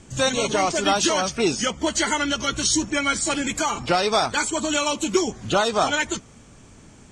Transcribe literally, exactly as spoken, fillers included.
Thank you, Johnson. Assurance, please. You put your hand and you're going to shoot me and my son in the car. Driver. That's what you're allowed to do. Driver.